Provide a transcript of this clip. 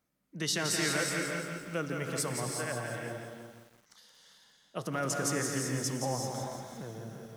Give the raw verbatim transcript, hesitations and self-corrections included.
det känns ju väldigt, väldigt mycket som att det är att de älskar serietidningen som barn.